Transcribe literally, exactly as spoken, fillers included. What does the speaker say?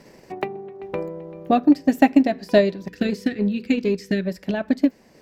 Welcome to the second episode of the Closer and U K Data Service Collaborative.